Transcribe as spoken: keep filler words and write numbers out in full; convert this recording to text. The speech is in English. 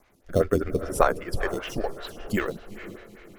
The current president of the society is Peter Schwartz, Kieran.